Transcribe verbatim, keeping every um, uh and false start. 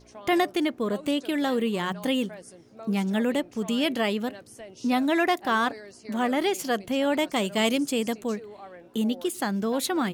പട്ടണത്തിന് പുറത്തേക്കുള്ള ഒരു യാത്രയിൽ ഞങ്ങളുടെ പുതിയ ഡ്രൈവർ ഞങ്ങളുടെ കാർ വളരെ ശ്രദ്ധയോടെ കൈകാര്യം ചെയ്തപ്പോൾ എനിക്ക് സന്തോഷമായി.